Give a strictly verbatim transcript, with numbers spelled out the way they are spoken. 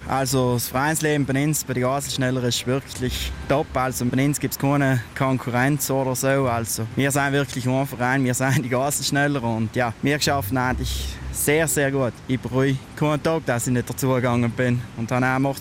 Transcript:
Also das Vereinsleben bei uns, bei den Gaselschnellern, ist wirklich top. Also bei uns gibt es keine Konkurrenz oder so. Also wir sind wirklich ein Verein, wir sind die Gaselschneller und ja, wir schaffen eigentlich sehr, sehr gut. Ich bereue keinen Tag, dass ich nicht dazugegangen bin. Und dann auch